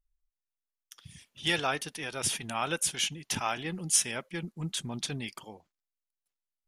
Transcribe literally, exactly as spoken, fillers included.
Hier leitet er das Finale zwischen Italien und Serbien und Montenegro.